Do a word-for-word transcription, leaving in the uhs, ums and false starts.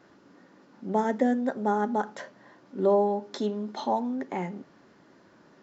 Mardan Mamat Low Kim Pong and